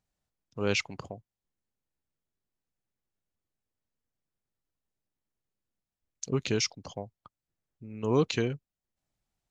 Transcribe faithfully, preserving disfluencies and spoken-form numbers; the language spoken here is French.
Ouais, je comprends. Ok, je comprends. Ok.